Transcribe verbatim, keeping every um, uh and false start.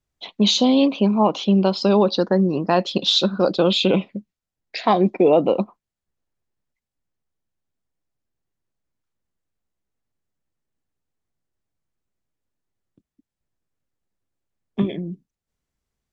你声音挺好听的，所以我觉得你应该挺适合就是唱歌的。嗯嗯。